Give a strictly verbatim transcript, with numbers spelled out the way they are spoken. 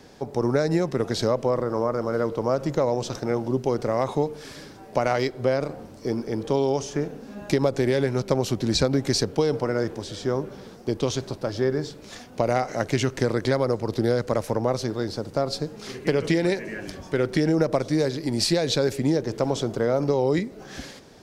Por un año, pero que se va a poder renovar de manera automática. Vamos a generar un grupo de trabajo para ver en, en todo O C E qué materiales no estamos utilizando y que se pueden poner a disposición de todos estos talleres para aquellos que reclaman oportunidades para formarse y reinsertarse. Pero tiene, pero tiene una partida inicial ya definida que estamos entregando hoy,